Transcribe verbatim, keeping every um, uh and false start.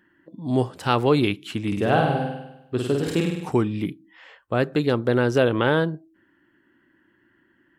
محتوای کلیده به صورت خیلی کلی باید بگم به نظر من